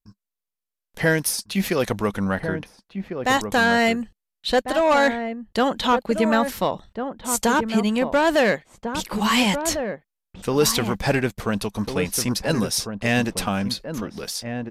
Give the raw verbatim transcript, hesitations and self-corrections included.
Parents, do you feel like a broken record? Parents, do you feel like Bath a broken time. Record? Shut Bath the door. Time. Don't talk Shut with your door. Mouth full. Don't talk Stop with your hitting mouth your brother. Stop Be quiet. Be the list quiet. Of repetitive parental complaints seems endless and at times fruitless. And